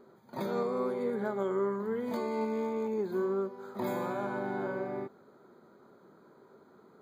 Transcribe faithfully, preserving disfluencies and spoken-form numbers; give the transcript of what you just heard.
know you have a reason why.